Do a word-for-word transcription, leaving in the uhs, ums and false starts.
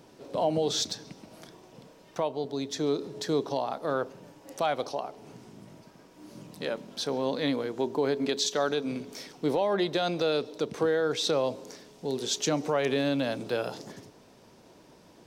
almost probably two, two o'clock or five o'clock. Yeah, so we'll, anyway, we'll go ahead and get started. And we've already done the, the prayer, so we'll just jump right in and uh,